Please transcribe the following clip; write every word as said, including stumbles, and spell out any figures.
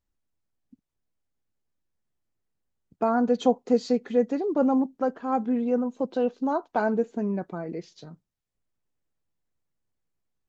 Ben de çok teşekkür ederim. Bana mutlaka Büryan'ın fotoğrafını at. Ben de seninle paylaşacağım.